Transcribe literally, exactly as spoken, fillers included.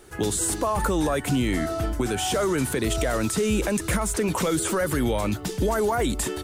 will sparkle like new. With a showroom finish guarantee and custom close for everyone. Why wait?